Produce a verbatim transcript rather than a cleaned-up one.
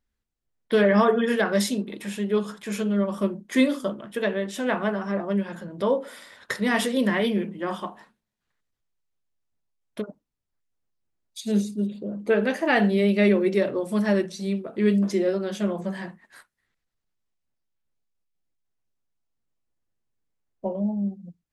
对，然后就是两个性别，就是就就是那种很均衡嘛，就感觉生两个男孩两个女孩可能都肯定还是一男一女比较好。对，是是是，对，那看来你也应该有一点龙凤胎的基因吧，因为你姐姐都能生龙凤胎。哦，